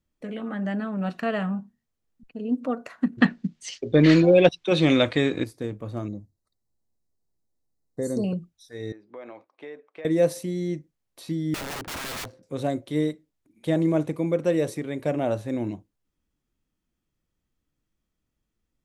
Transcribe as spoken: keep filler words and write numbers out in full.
Te lo mandan a uno al carajo. ¿Qué le importa? Sí. Dependiendo de la situación en la que esté pasando. Pero Sí. entonces, bueno, ¿qué, qué harías si, si, o sea, ¿en qué, qué animal te convertirías si reencarnaras en uno?